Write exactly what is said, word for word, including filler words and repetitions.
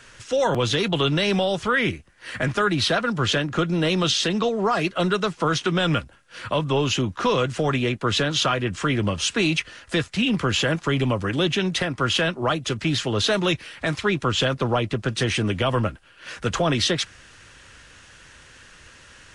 Four was able to name all three, and thirty-seven percent couldn't name a single right under the First Amendment. Of those who could, forty-eight percent cited freedom of speech, fifteen percent freedom of religion, ten percent right to peaceful assembly, and three percent the right to petition the government. The twenty-six